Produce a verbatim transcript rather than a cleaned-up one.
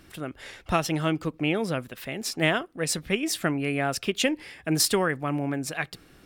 to them, passing home-cooked meals over the fence. Now, recipes from Yee Yaa's kitchen and the story of one woman's act.